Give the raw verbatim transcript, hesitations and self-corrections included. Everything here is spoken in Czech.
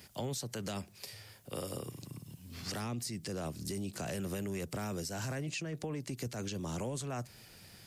A on sa teda v rámci teda denníka N venuje práve zahraničnej politike, takže má rozhľad.